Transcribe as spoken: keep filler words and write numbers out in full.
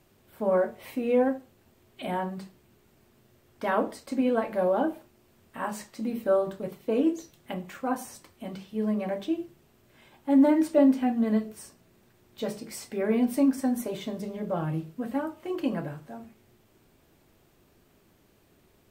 for fear and doubt to be let go of. Ask to be filled with faith and trust and healing energy. And then spend ten minutes just experiencing sensations in your body without thinking about them.